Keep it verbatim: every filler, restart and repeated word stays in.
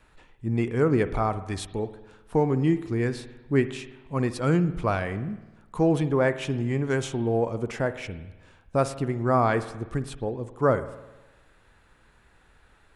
in the earlier part of this book, form a nucleus which, on its own plane, calls into action the universal law of attraction, thus giving rise to the principle of growth.